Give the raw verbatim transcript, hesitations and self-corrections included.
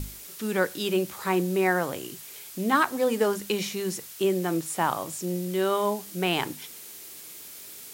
food or eating primarily, not really those issues in themselves. No, ma'am.